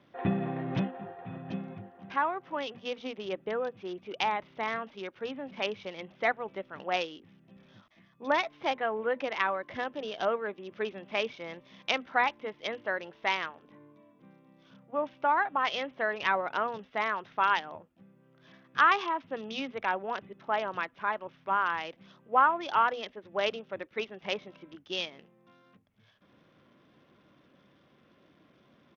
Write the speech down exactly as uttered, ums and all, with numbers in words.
PowerPoint gives you the ability to add sound to your presentation in several different ways. Let's take a look at our company overview presentation and practice inserting sound. We'll start by inserting our own sound file. I have some music I want to play on my title slide while the audience is waiting for the presentation to begin.